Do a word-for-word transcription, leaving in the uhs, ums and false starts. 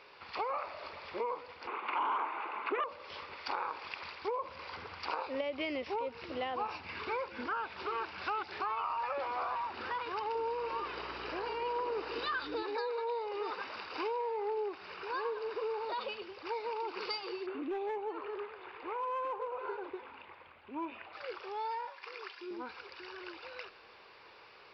Ledinis kaip ledas.